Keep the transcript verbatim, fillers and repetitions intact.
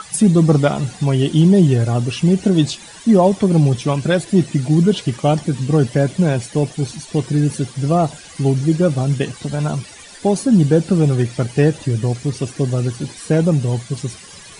Svi dobar dan, moje ime je Radoš Mitrović i u Autogramu ću vam predstaviti gudački kvartet broj petnaest opus sto trideset dva Ludviga van Beethovena. Poslednji Beethovenovi kvarteti od opusa sto dvadeset sedam do opusa